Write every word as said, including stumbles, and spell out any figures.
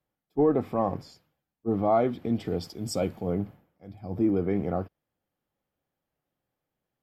Tour de France revived interest in cycling and healthy living in our